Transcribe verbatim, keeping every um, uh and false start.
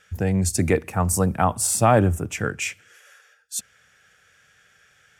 things to get counseling outside of the church.